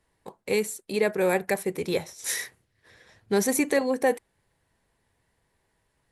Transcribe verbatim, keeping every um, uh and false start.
es ir a probar cafeterías. No sé si te gusta.